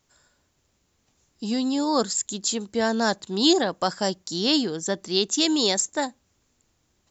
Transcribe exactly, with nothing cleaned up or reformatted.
юниорский чемпионат мира по хоккею за третье место